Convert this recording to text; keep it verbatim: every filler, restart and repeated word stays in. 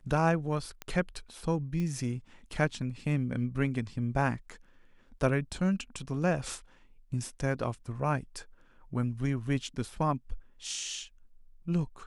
that I was kept so busy catching him and bringing him back, that I turned to the left instead of the right. When we reached the swamp, shh, look,